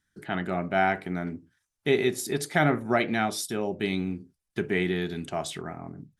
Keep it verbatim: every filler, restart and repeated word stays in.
kind of gone back, and then it, it's it's kind of right now still being debated and tossed around. And